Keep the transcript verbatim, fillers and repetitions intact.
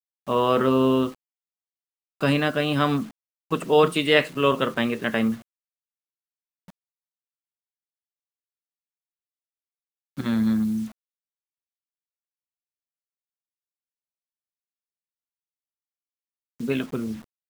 और कहीं ना कहीं हम कुछ और चीज़ें एक्सप्लोर कर पाएंगे इतना टाइम में। हम्म हम्म, बिल्कुल।